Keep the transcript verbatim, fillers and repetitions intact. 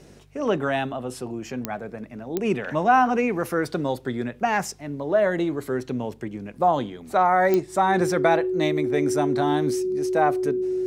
kilogram of a solution rather than in a liter. Molality refers to moles per unit mass, and molarity refers to moles per unit volume. Sorry, scientists are bad at naming things sometimes. You just have to